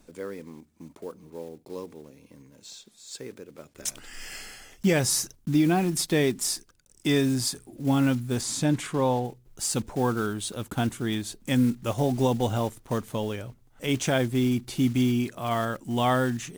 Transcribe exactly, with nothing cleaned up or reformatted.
a very im- important role globally in this. Say a bit about that. Yes, the United States is one of the central supporters of countries in the whole global health portfolio. H I V, T B are large